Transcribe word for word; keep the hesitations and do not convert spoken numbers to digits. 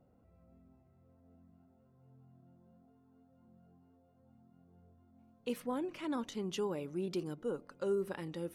If one cannot enjoy reading a book over and over